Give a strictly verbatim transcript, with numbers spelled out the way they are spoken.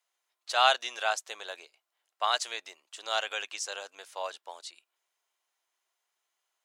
चार दिन रास्ते में लगे। पांचवें दिन चुनारगढ़ की सरहद में फौज पहुंची।